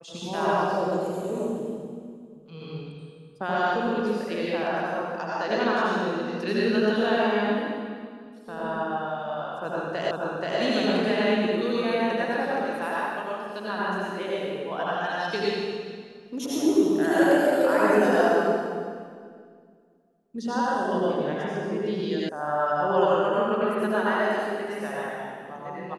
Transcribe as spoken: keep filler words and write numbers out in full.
عشرين ساعة آه، مثلًا. ده كتير أوي. إمم. فكله بيلبس ف ف تقريبًا عشان الtrend ده طلع يعني ف فتق فتقريبًا كده يعني الدكتور يعني الدكاترة بقت ساعات برضه تستنى على الناس للآخر، اللي هو أنا أنا أشتري مش كله، في أماكن آآ تانية عايزة بتعمل كده. مش عارفة والله يعني عايزة تبتدي فهو برضه الراجل استنى عليّا لآخر التِرم يعني، وبعدين ما